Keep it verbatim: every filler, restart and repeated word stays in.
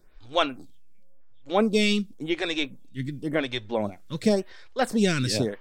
one one game, and you're gonna get you're, you're gonna get blown out. Okay, let's be honest yeah. here.